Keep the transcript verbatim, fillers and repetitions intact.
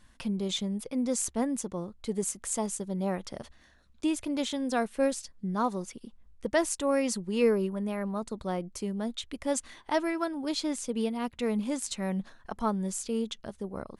conditions indispensable to the success of a narrative. These conditions are first, novelty. The best stories weary when they are multiplied too much because everyone wishes to be an actor in his turn upon the stage of the world.